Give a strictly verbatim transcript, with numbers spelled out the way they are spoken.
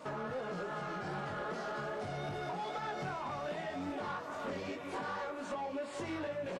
Oh, my darling, three times on the ceiling.